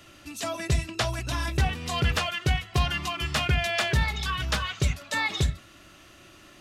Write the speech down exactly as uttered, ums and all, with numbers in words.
Show it in, know it like make money, money, make money, money, money.